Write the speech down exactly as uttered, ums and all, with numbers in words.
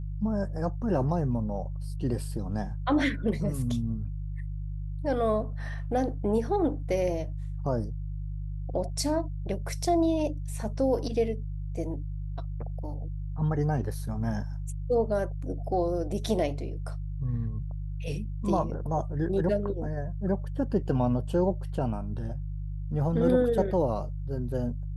まあ、やっぱり甘いもの好きですよね。甘いものうが好き。ん。あの、なん、日本ってはい。お茶、緑茶に砂糖を入れるって、あ、こう、あんまりないですよね。人がこうできないというか、うん。えってまあ、いう、こまあ、りう緑、え苦味を。ー緑茶といってもあの中国茶なんで、日本うの緑茶とん。は全然